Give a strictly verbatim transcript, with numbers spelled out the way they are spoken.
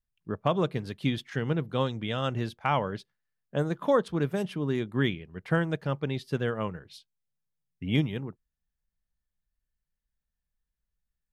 Republicans accused Truman of going beyond his powers, and the courts would eventually agree and return the companies to their owners. The Union would